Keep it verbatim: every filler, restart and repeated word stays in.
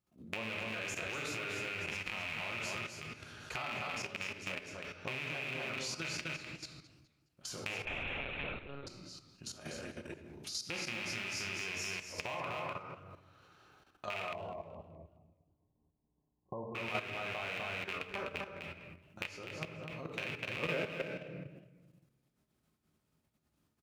one of the worst things is Con Con is like, like, oh, yeah, yeah, so, Snowsons is a bar. Uh, over by, by, by, by your apartment. I said, oh, okay, okay.